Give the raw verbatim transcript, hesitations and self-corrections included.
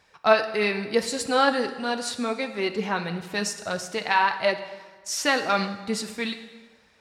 Og øh, jeg synes, noget af, det, noget af det smukke ved det her manifest også, det er, at selvom det selvfølgelig